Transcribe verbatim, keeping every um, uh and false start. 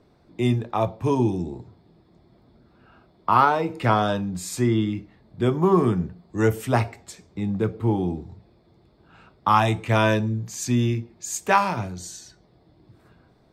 in a pool. I can see the moon reflect in the pool. I can see stars.